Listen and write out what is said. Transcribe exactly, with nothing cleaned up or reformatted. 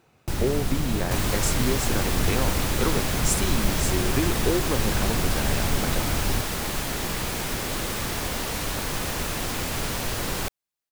overses라는 건데요. 여러분, sees를 over해 가는 거잖아요. 맞죠?